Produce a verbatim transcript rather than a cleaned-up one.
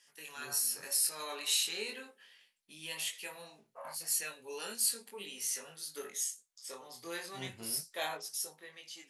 Tem lá, uhum. é só lixeiro e acho que é um, não sei se é ambulância ou polícia, um dos dois. São os dois únicos uhum. carros que são permitidos